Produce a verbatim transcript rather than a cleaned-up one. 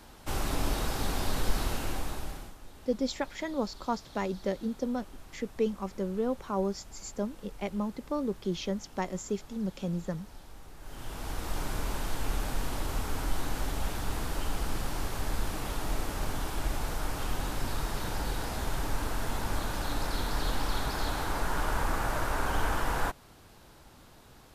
The disruption was caused by the intermittent tripping of the rail power system at multiple locations by a safety mechanism.